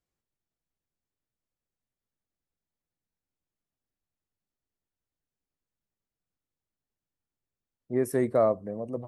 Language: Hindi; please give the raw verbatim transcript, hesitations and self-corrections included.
ये सही कहा आपने, मतलब